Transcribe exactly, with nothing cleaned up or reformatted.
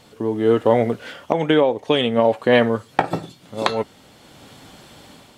real good. So I'm gonna I'm gonna do all the cleaning off camera. I don't want